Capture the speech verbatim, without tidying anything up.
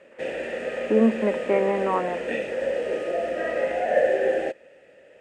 фильм смертельный номер